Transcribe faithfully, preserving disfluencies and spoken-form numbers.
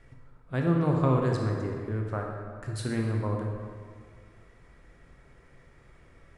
I don't know how it is, my dear, he replied, considering about it.